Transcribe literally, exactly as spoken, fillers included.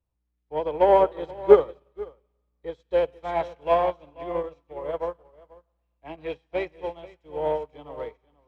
For the Lord is good. His steadfast love endures forever, and his faithfulness to all generations.